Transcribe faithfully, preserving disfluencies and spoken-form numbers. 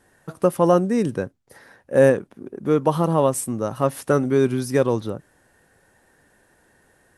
Sıcakta falan değil de e, böyle bahar havasında hafiften böyle rüzgar olacak.